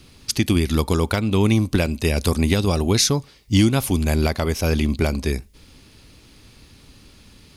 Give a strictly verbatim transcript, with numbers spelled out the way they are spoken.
Sustituirlo colocando un implante atornillado al hueso y una funda en la cabeza del implante.